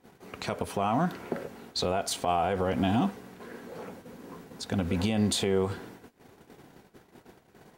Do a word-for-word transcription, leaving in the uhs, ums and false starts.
cup of flour. So that's five right now. It's going to begin to